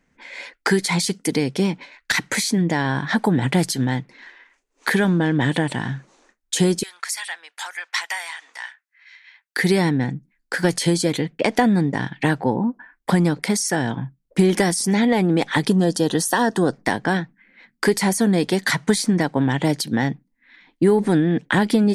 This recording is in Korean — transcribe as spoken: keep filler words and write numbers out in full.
그 자식들에게 갚으신다 하고 말하지만 그런 말 말아라. 죄 지은 그 사람이 벌을 받아야 한다. 그래야만 그가 죄죄를 깨닫는다라고 번역했어요. 빌닷은 하나님이 악인의 죄를 쌓아두었다가 그 자손에게 갚으신다고 말하지만 욥은 악인이